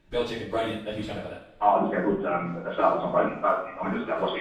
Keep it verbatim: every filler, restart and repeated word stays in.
Belichick and Brady, that huge comeback by that. Oh, just got good. Um, the Stars on Brady, but I mean, just uh, watching